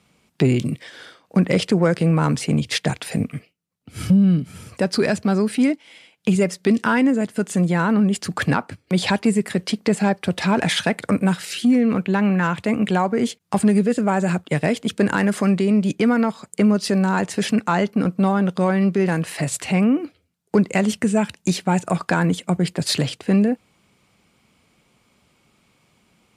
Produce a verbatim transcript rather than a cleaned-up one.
bilden und echte Working Moms hier nicht stattfinden. Hm. Dazu erstmal so viel. Ich selbst bin eine seit vierzehn Jahren und nicht zu knapp. Mich hat diese Kritik deshalb total erschreckt und nach vielem und langem Nachdenken glaube ich, auf eine gewisse Weise habt ihr recht. Ich bin eine von denen, die immer noch emotional zwischen alten und neuen Rollenbildern festhängen. Und ehrlich gesagt, ich weiß auch gar nicht, ob ich das schlecht finde.